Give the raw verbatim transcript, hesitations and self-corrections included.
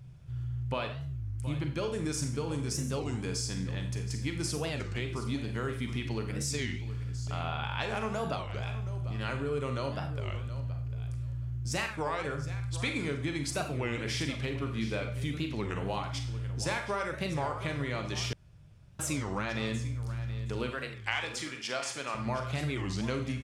But you've been building this and building this and building this, and, and to, to give this away on a pay-per-view that very few people are going to see, uh, I, I don't know about that. You know, I really don't know about that. Zack Ryder, speaking of giving stuff away on a shitty pay-per-view that few people are going to watch, Zack Ryder pinned Mark Henry on this show. John Cena ran in, delivered an attitude adjustment on Mark Henry. It was a no D